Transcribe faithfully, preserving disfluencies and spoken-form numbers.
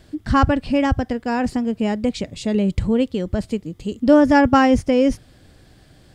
खापरखेड़ा पत्रकार संघ के अध्यक्ष शैलेश ढोरे की उपस्थिति थी। दो हज़ार बाईस तेईस